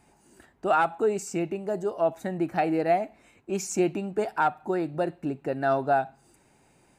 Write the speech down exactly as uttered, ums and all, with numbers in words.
तो आपको इस सेटिंग का जो ऑप्शन दिखाई दे रहा है, इस सेटिंग पे आपको एक बार क्लिक करना होगा।